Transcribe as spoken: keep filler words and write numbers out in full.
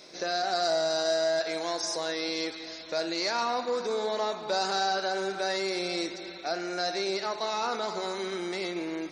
والصيف فليعبدوا رب هذا البيت الذي أطعمهم من